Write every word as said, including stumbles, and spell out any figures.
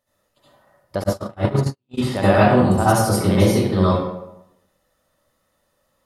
Das Verbreitungsgebiet der Gattung umfasst das gemäßigte Nord